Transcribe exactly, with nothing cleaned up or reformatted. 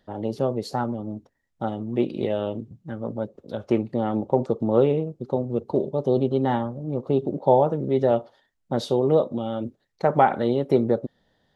là lý do vì sao mà à, bị à, và, và, à, tìm à, một công việc mới, cái công việc cũ các thứ như thế nào, nhiều khi cũng khó. Tại vì bây giờ là số lượng mà các bạn ấy tìm việc